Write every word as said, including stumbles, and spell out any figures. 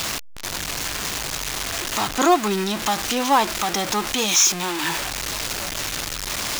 Попробуй не подпевать под эту песню.